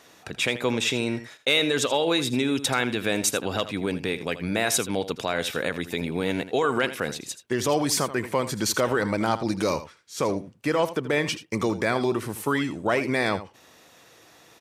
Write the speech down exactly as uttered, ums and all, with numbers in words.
Pachinko machine. And there's always new timed events that will help you win big, like massive multipliers for everything you win, or rent frenzies. There's always something fun to discover in Monopoly Go. So get off the bench and go download it for free right now.